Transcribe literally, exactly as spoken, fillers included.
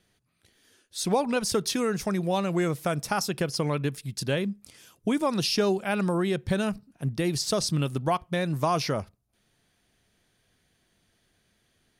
So welcome to episode two hundred twenty-one, and we have a fantastic episode lined up for you today. We have on the show Anna Maria Pena and Dave Sussman of the rock band Vajra.